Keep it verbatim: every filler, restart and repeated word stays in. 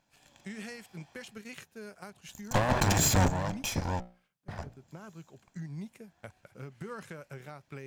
U heeft een persbericht uh, uitgestuurd. Met het nadruk op unieke uh, burgerraadpleging.